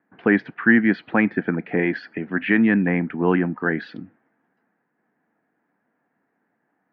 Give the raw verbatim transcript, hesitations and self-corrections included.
placed a previous plaintiff in the case, a Virginian named William Grayson.